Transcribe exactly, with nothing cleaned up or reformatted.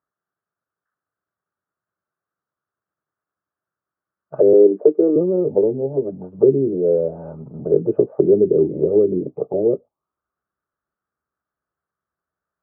آآ الفكرة إن أنا مروان بابلو بالنسبة لي بجد شخص جامد أوي، هو ليه؟ هو